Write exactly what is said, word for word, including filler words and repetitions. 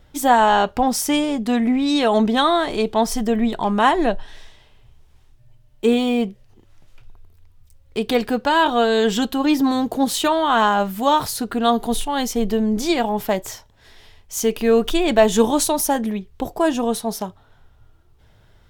à penser de lui en bien et penser de lui en mal. Et, et quelque part, euh, j'autorise mon conscient à voir ce que l'inconscient essaye de me dire, en fait. C'est que, ok, bah, je ressens ça de lui. Pourquoi je ressens ça ?